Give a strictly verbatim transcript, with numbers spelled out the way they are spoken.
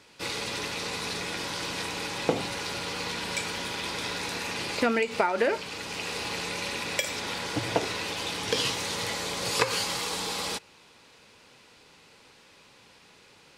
turmeric powder,